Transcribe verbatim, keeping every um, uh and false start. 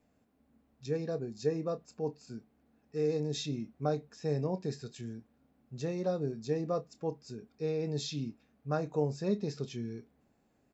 ジェイラブ ジェイバッツ ポッツ エーエヌシー マイク性能テスト中。ジェイラブ ジェイバッツ ポッツ エーエヌシー マイク音声テスト中。